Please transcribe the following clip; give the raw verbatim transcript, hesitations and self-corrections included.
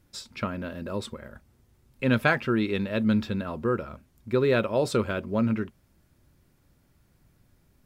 China, and elsewhere. In a factory in Edmonton, Alberta, Gilead also had one hundred